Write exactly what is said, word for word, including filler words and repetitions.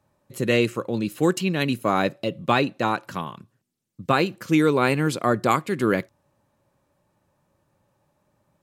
today for only fourteen ninety-five at Byte dot com. Byte clear liners are doctor direct.